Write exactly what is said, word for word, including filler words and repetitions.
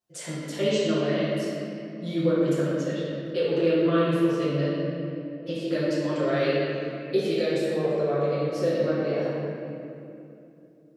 temptation of it, you won't be tempted. It will be a mindful thing that if you're going to moderate, if you're going to fall off the wagon, it certainly won't be a